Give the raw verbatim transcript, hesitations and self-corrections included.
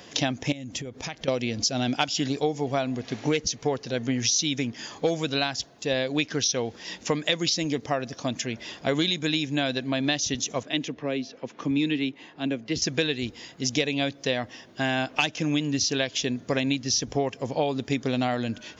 campaign to a packed audience, and I'm absolutely overwhelmed with the great support that I've been receiving over the last uh, week or so from every single part of the country. I really believe now that my message of enterprise, of community and of disability is getting out there. Uh, I can win this election, but I need the support of all the people in Ireland